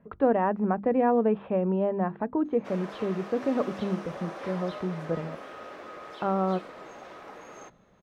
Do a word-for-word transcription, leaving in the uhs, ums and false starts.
doktorát z materiálovej chémie na Fakulte chemičnej Vysokého učení technického tu v Brne. Uh,